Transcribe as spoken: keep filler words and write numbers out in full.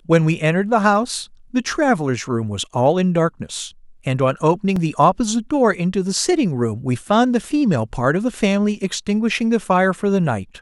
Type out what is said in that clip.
When we entered the house, the traveler's room was all in darkness, and on opening the opposite door into the sitting room, we found the female part of the family extinguishing the fire for the night.